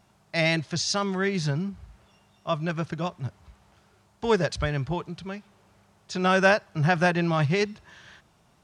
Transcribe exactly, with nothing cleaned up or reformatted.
And for some reason, I've never forgotten it. Boy, that's been important to me, to know that and have that in my head.